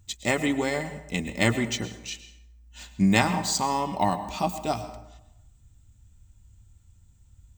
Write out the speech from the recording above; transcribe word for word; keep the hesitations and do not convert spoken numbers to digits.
everywhere in every church. Now some are puffed up